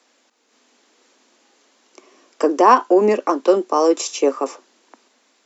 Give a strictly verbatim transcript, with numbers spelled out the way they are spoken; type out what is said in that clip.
когда умер антон павлович чехов?